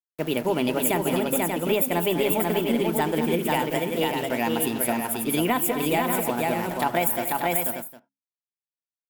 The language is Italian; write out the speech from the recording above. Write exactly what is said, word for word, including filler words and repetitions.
Capire come i negozianti, i negozianti riescano a vendere fortemente utilizzando le fidelità del programma Simpson. Vi ringrazio, vi ringrazio, ciao, presto, ciao presto.